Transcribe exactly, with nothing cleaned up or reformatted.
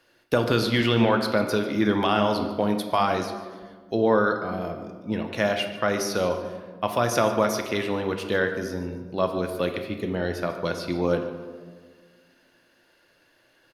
Delta is usually more expensive, either miles and points wise or, uh, you know, cash price. So I'll fly Southwest occasionally, which Derek is in love with. Like if he could marry Southwest, he would.